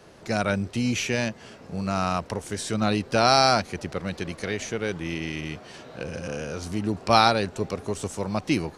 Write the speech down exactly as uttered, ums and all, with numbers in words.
Garantisce una professionalità che ti permette di crescere, di eh, sviluppare il tuo percorso formativo.